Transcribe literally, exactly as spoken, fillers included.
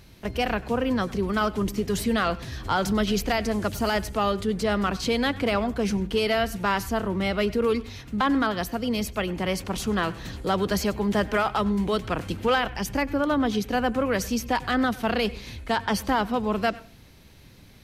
perquè recorrin al Tribunal Constitucional. Els magistrats encapçalats pel jutge Marchena creuen que Junqueras, Bassa, Romeva i Turull van malgastar diners per interès personal. La votació ha comptat, però, amb un vot particular. Es tracta de la magistrada progressista Anna Ferrer, que està a favor de